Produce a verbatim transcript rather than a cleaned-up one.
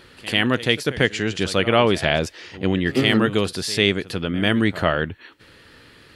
Camera takes the pictures just like it always has, and when your camera goes to save it to the memory card,